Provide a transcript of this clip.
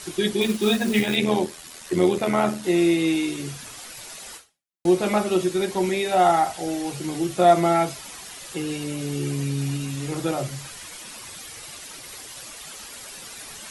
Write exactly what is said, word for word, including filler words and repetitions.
Tú, tú, tú dices si yo digo que me gusta más, eh, me gusta más los sitios de comida o si me gusta más eh, los restaurantes.